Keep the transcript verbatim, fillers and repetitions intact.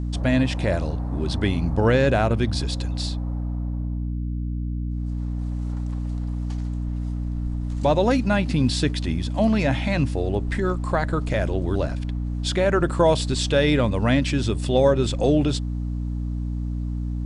Spanish cattle was being bred out of existence. By the late nineteen sixties, only a handful of pure cracker cattle were left, scattered across the state on the ranches of Florida's oldest